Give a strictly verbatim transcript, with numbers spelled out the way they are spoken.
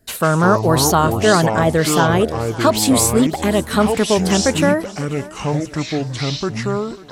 Firmer or softer on either side helps you sleep at a comfortable temperature. At a comfortable temperature.